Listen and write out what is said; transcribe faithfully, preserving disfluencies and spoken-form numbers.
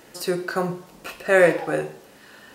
to compare it with.